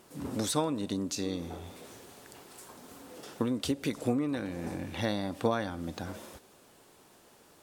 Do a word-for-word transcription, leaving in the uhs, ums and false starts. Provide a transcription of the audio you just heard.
무서운 일인지 우리는 깊이 고민을 해 보아야 합니다.